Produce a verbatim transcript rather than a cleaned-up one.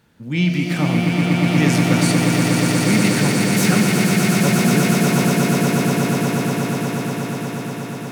We become his vessel. We become the temple of the living God.